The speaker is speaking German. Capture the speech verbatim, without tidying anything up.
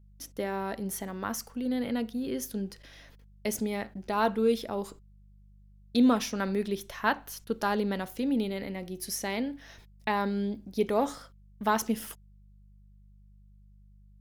der in seiner maskulinen Energie ist und es mir dadurch auch immer schon ermöglicht hat, total in meiner femininen Energie zu sein. Ähm, jedoch war es mir